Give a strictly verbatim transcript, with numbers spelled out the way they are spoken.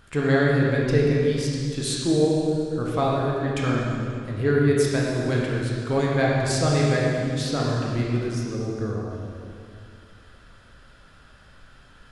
After Mary had been taken east to school, her father had returned, and here he had spent the winters, going back to Sunnybank each summer to be with his little girl.